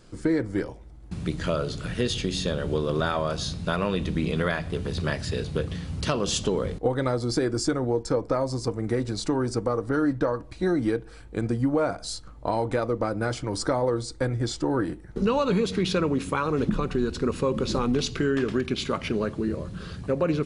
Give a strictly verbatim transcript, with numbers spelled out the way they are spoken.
Fayetteville. Because a history center will allow us not only to be interactive, as Max says, but tell a story. Organizers say the center will tell thousands of engaging stories about a very dark period in the U S, all gathered by national scholars and historians. No other history center we found in the country that's going to focus on this period of Reconstruction like we are. Nobody's